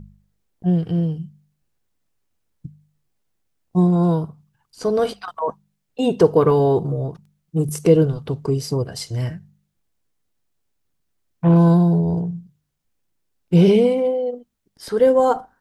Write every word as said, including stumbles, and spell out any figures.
うんうん。うんうん。その人のいいところも見つけるの得意そうだしね。うん。ええ、それは